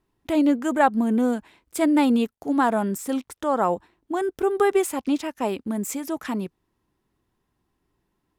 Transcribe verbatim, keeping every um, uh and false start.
फोथायनो गोब्राब मोनो चेन्नाईनि कुमारन सिल्क्स स्ट'रआव मोनफ्रोमबो बेसादनि थाखाय मोनसे जखानि